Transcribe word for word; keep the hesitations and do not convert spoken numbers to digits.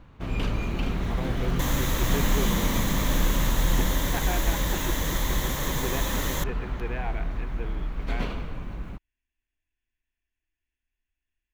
انزل اعرق انزل